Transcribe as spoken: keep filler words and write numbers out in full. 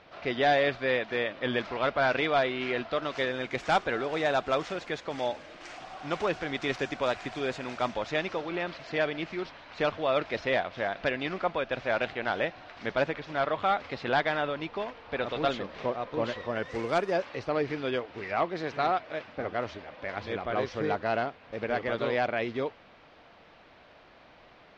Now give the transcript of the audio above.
que ya es de, de el del pulgar para arriba y el tono que en el que está, pero luego ya el aplauso es que es como... No puedes permitir este tipo de actitudes en un campo, sea Nico Williams, sea Vinicius, sea el jugador que sea, o sea, pero ni en un campo de tercera regional, ¿eh? Me parece que es una roja que se la ha ganado Nico, pero a totalmente. Con, con, el, con el pulgar ya estaba diciendo yo, cuidado que se está... Eh, pero claro, si le pegas me el aplauso parece, en la cara, es verdad que el otro día Raillo...